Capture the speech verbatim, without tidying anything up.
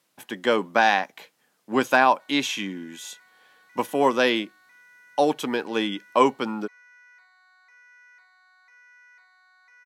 have to go back without issues before they ultimately open the